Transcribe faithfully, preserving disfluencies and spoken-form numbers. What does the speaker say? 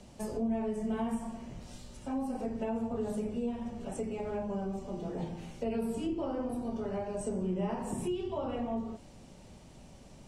Una vez más, estamos afectados por la sequía, la sequía no la podemos controlar, pero sí podemos controlar la seguridad, sí podemos